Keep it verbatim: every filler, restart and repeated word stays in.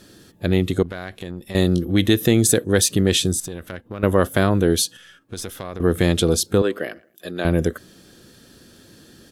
and I need to go back and, and we did things that rescue missions did. In fact, one of our founders was the father of evangelist Billy Graham, and none of the